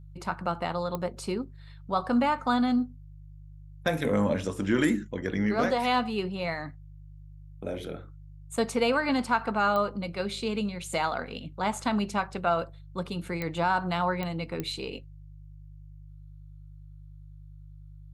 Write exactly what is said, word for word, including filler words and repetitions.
talk about that a little bit too. Welcome back, Lennon. Thank you very much, Doctor Julie, for getting me Thrilled back. Thrilled to have you here. Pleasure. So today we're going to talk about negotiating your salary. Last time we talked about looking for your job. Now we're going to negotiate.